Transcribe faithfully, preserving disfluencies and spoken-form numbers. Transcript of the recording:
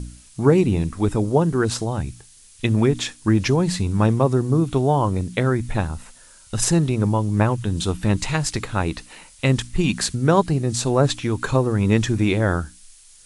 radiant with a wondrous light, in which, rejoicing, my mother moved along an airy path, ascending among mountains of fantastic height, and peaks melting in celestial coloring into the air.